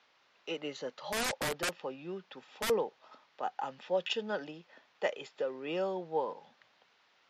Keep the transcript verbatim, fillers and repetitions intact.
It is a tall order for you to follow, but unfortunately that is the real world.